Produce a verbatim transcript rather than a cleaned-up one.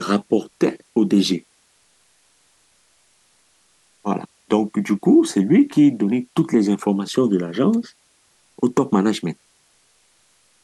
rapportait au D G. Voilà. Donc, du coup, c'est lui qui donnait toutes les informations de l'agence au top management.